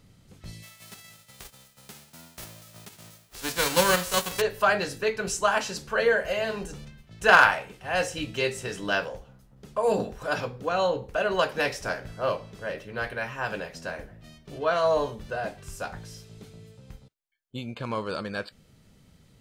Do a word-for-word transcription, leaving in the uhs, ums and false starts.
So he's gonna lower himself a bit, find his victim, slash his prayer, and die as he gets his level. Oh, uh, well, better luck next time. Oh, right, you're not gonna have a next time. Well, that sucks. You can come over, I mean, that's